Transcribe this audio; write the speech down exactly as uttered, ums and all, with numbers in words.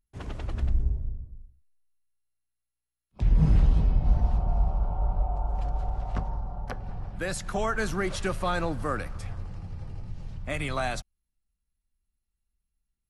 This court has reached a final verdict. Any last